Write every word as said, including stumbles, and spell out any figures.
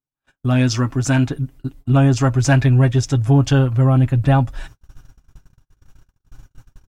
Lawyers, represent, lawyers representing registered voter Veronica Delp